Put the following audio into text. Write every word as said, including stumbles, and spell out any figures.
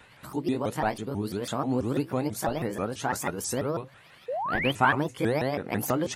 خوبی با توجه به حضور شما مرور کنیم سال هزار و چهارصد و سه رو. بفرمایید که امسال